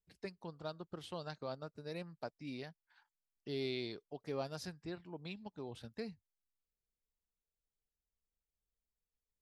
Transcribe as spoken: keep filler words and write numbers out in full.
irte encontrando personas que van a tener empatía eh, o que van a sentir lo mismo que vos sentís.